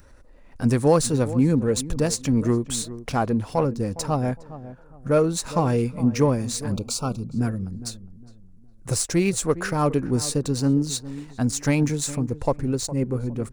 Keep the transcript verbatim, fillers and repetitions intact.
and the voices of numerous pedestrian groups clad in holiday attire rose high in joyous and excited merriment. The streets were crowded with citizens and strangers from the populous neighborhood of